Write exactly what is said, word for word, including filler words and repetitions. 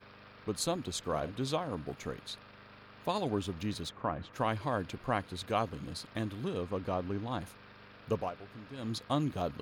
but some describe desirable traits. Followers of Jesus Christ try hard to practice godliness and live a godly life. The Bible condemns ungodly